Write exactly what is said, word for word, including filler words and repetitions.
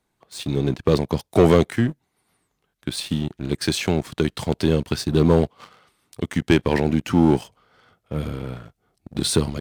s'il n'en était pas encore convaincu que si l'accession au fauteuil trente et un précédemment occupé par Jean Dutour euh, de Sir